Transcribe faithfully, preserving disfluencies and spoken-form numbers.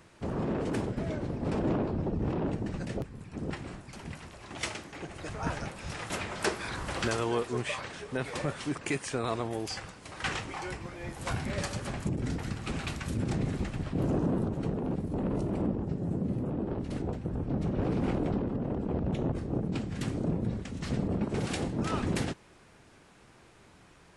Never work with, never work with kids and animals.